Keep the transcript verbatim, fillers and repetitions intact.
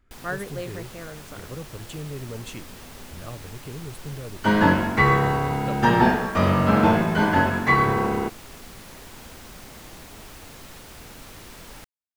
Margaret laid her hand on his arm. ఎవరో పరిచయం లేని మనిషి నా వెనకే వస్తుండాడు.